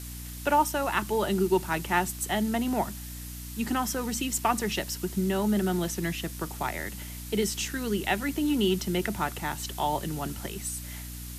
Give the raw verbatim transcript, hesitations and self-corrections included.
but also Apple and Google Podcasts and many more. You can also receive sponsorships with no minimum listenership required. It is truly everything you need to make a podcast all in one place.